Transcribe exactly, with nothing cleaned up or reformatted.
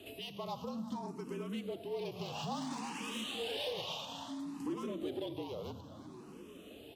Pippola pronto, Pepe Domingo, tú eres pronto. Muy pronto, muy pronto ya, ¿eh?